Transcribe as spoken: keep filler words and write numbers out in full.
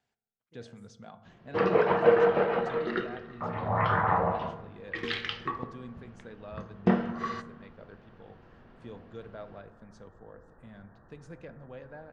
just from the smell. And I think that is what actually is. People doing things they love and doing things that make other people feel good about life and so forth. And things that get in the way of that